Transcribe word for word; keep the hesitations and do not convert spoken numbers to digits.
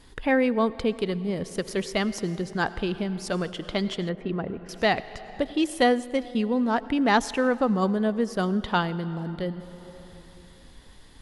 Perry won't take it amiss if Sir Sampson does not pay him so much attention as he might expect, but he says that he will not be master of a moment of his own time in London.